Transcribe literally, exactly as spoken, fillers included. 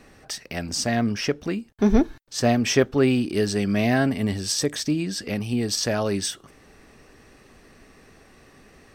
and Sam Shipley. Mm-hmm. Sam Shipley is a man in his sixties, and he is Sally's